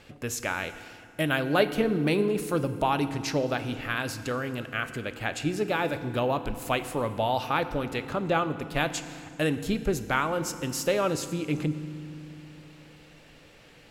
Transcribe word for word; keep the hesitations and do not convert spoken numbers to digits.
this guy. And I like him mainly for the body control that he has during and after the catch. He's a guy that can go up and fight for a ball, high point it, come down with the catch, and then keep his balance and stay on his feet and continue